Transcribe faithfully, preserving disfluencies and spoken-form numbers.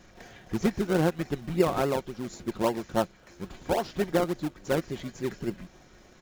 Wir sitzen daher mit dem Bier à l'Autojus beklagen kann und fast im Gegenzug zeigt der Schiedsrichter